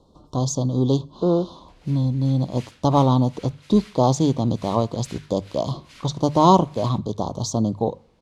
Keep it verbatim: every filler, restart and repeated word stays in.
tai sen yli. Mm. Niin, niin että tavallaan, että et tykkää siitä, mitä oikeasti tekee. Koska tätä arkeahan pitää tässä niin kuin